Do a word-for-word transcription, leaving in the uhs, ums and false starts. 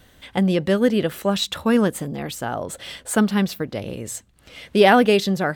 and the ability to flush toilets in their cells, sometimes for days. The allegations are